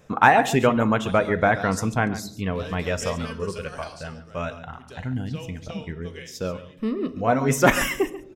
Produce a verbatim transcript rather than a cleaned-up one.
I actually don't know much about your background. Sometimes, you know, with my guests, I'll know a little bit about them, but um, I don't know anything about you really. So hmm. why don't we start?